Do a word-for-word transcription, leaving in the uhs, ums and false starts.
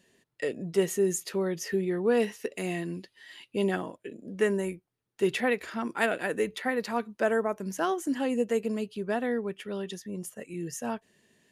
uh, this is towards who you're with, and you know, then they they try to come I don't I, they try to talk better about themselves and tell you that they can make you better, which really just means that you suck.